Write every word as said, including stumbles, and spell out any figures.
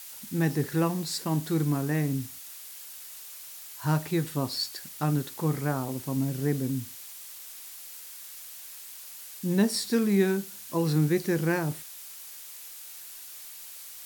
met de glans van tourmalijn. Haak je vast aan het koraal van mijn ribben. Nestel je als een witte raaf